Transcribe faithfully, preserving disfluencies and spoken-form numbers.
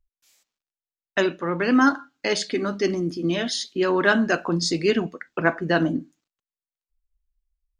El problema és que no tenen diners i hauran d'aconseguir-ho ràpidament.